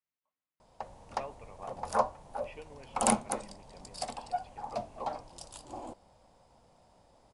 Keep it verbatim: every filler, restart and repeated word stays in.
D'altra banda, això no és refereix únicament a ciència tecnològica.